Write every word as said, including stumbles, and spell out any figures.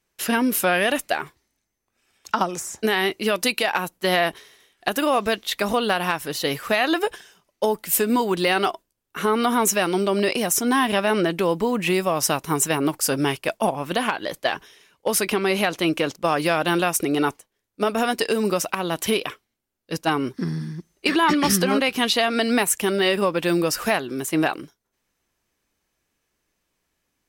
framföra detta. Alls? Nej, jag tycker att, eh, att Robert ska hålla det här för sig själv och förmodligen han och hans vän, om de nu är så nära vänner, då borde det ju vara så att hans vän också märker av det här lite. Och så kan man ju helt enkelt bara göra den lösningen att man behöver inte umgås alla tre, utan mm. ibland måste de det kanske, men mest kan Robert umgås själv med sin vän.